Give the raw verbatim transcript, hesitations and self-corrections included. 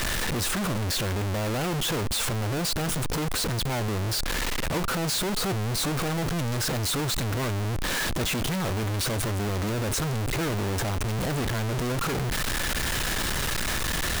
is frequently started by loud chirps from the whole staff of clerks and small beings. Outcasts so sudden, so simultaneous, and so staccato that she cannot rid herself of the idea that something terrible is happening every time that they occur.